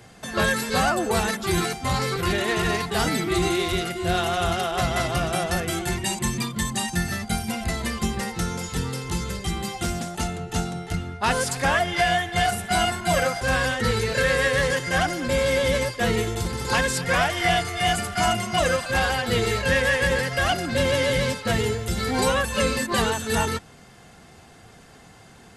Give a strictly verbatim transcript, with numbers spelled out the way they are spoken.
tanpa wajib redang ditai. Askayanya sepur kali redang ditai, askayanya sepur kali redang ditai. Wakil